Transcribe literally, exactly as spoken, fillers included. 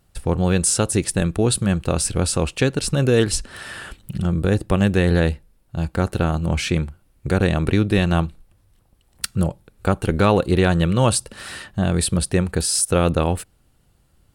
Formula viens sacīkstiem posmiem tās ir vesels četras nedēļas, bet pa nedēļai katrā no šīm garajām brīvdienām no katra gala ir jāņem nost, vismaz tiem, kas strādā